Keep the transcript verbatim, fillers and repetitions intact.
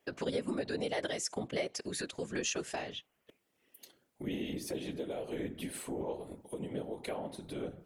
Pourriez-vous me donner l'adresse complète où se trouve le chauffage? Oui, il s'agit de la rue Dufour, au numéro quarante-deux.